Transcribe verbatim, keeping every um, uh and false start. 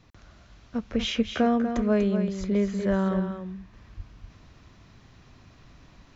А по щекам твоим слезам